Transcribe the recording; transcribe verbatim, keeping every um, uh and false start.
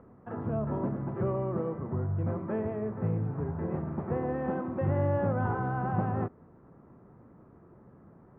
Trouble, you're overworking them, there's danger lurking in them, their eyes.